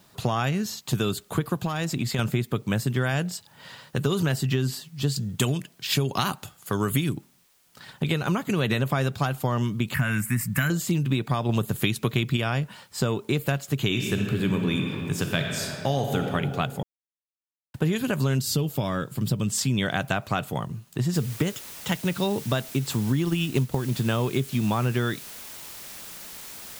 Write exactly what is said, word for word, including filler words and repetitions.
replies to those quick replies that you see on Facebook Messenger ads, that those messages just don't show up for review. Again, I'm not going to identify the platform because this does seem to be a problem with the Facebook A P I. So if that's the case, then presumably this affects all third-party platforms. But here's what I've learned so far from someone senior at that platform. This is a bit technical, but it's really important to know if you monitor